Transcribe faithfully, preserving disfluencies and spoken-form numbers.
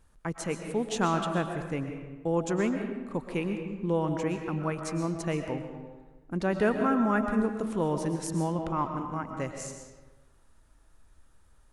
I take full charge of everything, ordering, cooking, laundry and waiting on table. And I don't mind wiping up the floors in a small apartment like this.